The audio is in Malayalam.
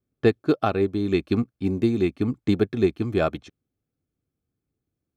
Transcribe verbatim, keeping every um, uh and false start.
തെക്ക് അറേബ്യയിലേക്കും ഇന്ത്യയിലേക്കും ടിബറ്റിലേക്കും വ്യാപിച്ചു.